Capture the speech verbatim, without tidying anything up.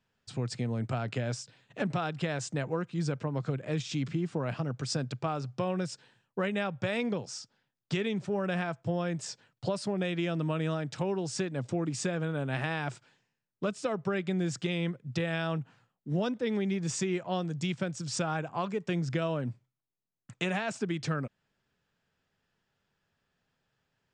Sports Gambling Podcast and Podcast Network. Use that promo code S G P for a one hundred percent deposit bonus. Right now, Bengals getting four and a half points, plus one eighty on the money line. Total sitting at forty-seven and a half. Let's start breaking this game down. One thing we need to see on the defensive side, I'll get things going. It has to be turnover.